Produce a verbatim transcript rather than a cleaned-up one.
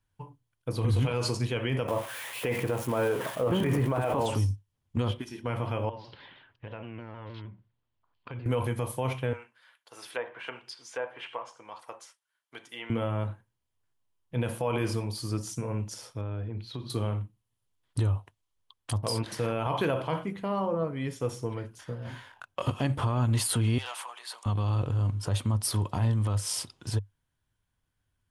Also insofern Mhm. hast du es nicht erwähnt, aber ich denke das mal, also Ja, schließe ich mal das passt heraus. schon. Ja. Schließe ich mal einfach heraus. Ja, dann ähm, könnte ich mir auf jeden Fall vorstellen, dass es vielleicht bestimmt sehr viel Spaß gemacht hat, mit ihm äh, in der Vorlesung zu sitzen und äh, ihm zuzuhören. Ja, hat's. Und äh, habt ihr da Praktika oder wie ist das so mit? Äh, Äh, Ein paar, nicht zu jeder Vorlesung, aber ähm, sag ich mal, zu allem, was